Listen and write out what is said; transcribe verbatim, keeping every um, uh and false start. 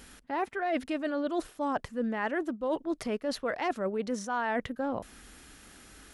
After I have given a little thought to the matter, the boat will take us wherever we desire to go.